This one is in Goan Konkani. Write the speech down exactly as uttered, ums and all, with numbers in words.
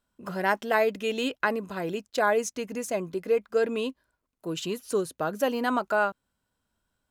घरांत लायट गेली आनी भायली चाळीस डिग्री सेंटीग्रेड गरमी कशींच सोंसपाक जालीना म्हाका.